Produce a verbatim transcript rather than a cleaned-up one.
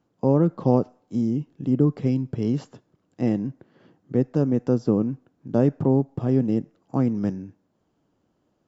Oracort E Lidocaine Paste and Betamethasone Dipropionate Ointment.